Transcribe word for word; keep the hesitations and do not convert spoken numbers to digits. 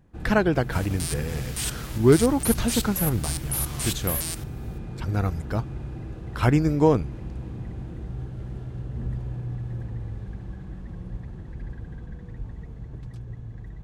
카락을 다 가리는데 왜 저렇게 탈색한 사람이 많냐. 그렇죠. 장난합니까? 가리는 건